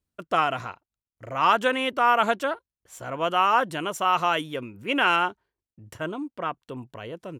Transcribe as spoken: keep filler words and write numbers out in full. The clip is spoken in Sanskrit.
नेतारः, राजनेतारः च सर्वदा जनसाहाय्यं विना धनं प्राप्तुं प्रयतन्ते।